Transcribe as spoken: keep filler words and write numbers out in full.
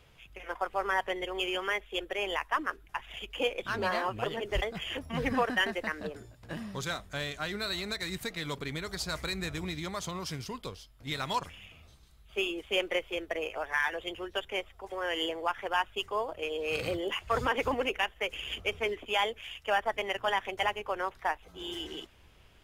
la mejor forma de aprender un idioma es siempre en la cama, así que es ah, una mira, forma de internet muy importante también. O sea, eh, hay una leyenda que dice que lo primero que se aprende de un idioma son los insultos y el amor. Sí, siempre, siempre. O sea, los insultos, que es como el lenguaje básico, eh, la forma de comunicarse esencial que vas a tener con la gente a la que conozcas. Y